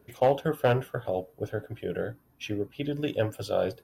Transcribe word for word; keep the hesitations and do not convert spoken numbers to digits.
She called her friend for help with her computer. She repeatedly emphasized